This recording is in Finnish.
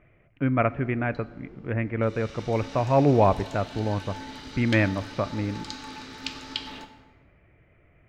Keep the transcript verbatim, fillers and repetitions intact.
ymmärrät hyvin näitä henkilöitä, jotka puolestaan haluaa pitää tulonsa pimennossa, niin